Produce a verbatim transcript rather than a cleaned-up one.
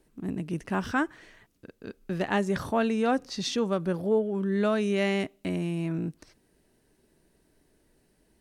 נגיד ככה, ואז יכול להיות ששוב, הבירור הוא לא יהיה...